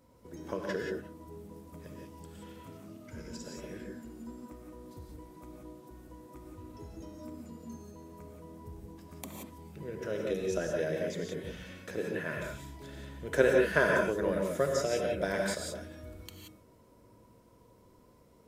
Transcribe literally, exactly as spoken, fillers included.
Be punctured. Okay. Try this side here. We're going to try and get inside the eye here so we can cut it in half. When we cut it in half, we're going to want a front side and back side.